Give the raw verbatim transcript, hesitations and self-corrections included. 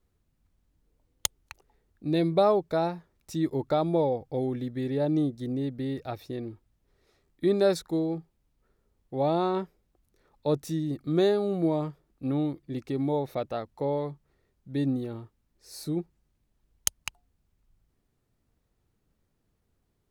Nembau ka ti oka mo ou liberia ni guinea be afienu. UNESCO wa oti me umua nu like mo fata ko benia su